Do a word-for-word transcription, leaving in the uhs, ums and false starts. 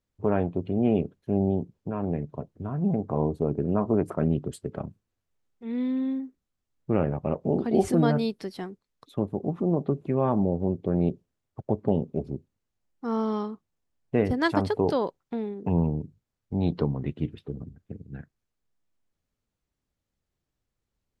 ぐらいの時に、普通に何年か、何年かは嘘だけど、何ヶ月かニートしてたうーん。ぐらいだから、オカリオスマフにな、ニートじゃん。そうそう、オフの時はもう本当に、とことんオフああ。じゃあで、なんちゃかんちょっと、と、うん。うん、ニートもできる人なんだけどね。